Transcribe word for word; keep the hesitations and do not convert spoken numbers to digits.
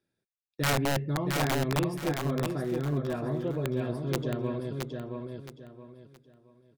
در ویتنام برنامه‌ای است که کارآفرینان جوان را با نیازهای جوامع